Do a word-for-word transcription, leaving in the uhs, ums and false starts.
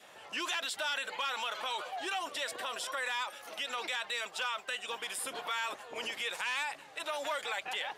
You got to start at the bottom of the pole. You don't just come straight out, get no goddamn job and think you're gonna be the supervisor when you get hired. It don't work like that.